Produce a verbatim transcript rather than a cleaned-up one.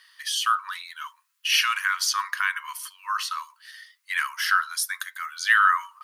they certainly, you know, should have some kind of a floor. So, you know, sure, this thing could go to zero,